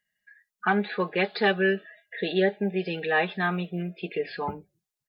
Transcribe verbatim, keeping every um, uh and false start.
Unforgettable kreierten sie den gleichnamigen Titelsong.